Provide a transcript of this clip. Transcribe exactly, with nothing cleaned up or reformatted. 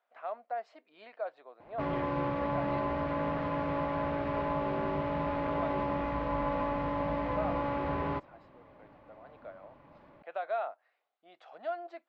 다음 달 십이 일까지거든요. 사십 일까지 된다고 하니까요. 게다가 이 전현직